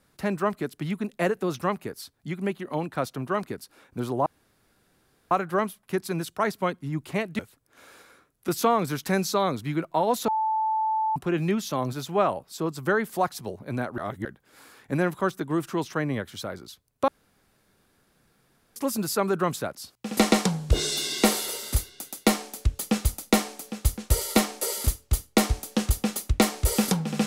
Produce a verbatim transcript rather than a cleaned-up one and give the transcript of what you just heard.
ten drum kits, but you can edit those drum kits. You can make your own custom drum kits. And there's a lot, a lot of drum kits in this price point that you can't do. The songs, there's ten songs, but you can also put in new songs as well. So it's very flexible in that regard. And then, of course, the Groove Tools training exercises. But let's listen to some of the drum sets.